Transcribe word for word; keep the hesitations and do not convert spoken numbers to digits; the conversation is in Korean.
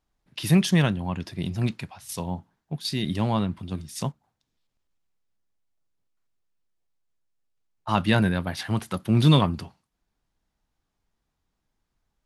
기생충이란 영화를 되게 인상 깊게 봤어. 혹시 이 영화는 본 적 있어? 아, 미안해. 내가 말 잘못했다. 봉준호 감독.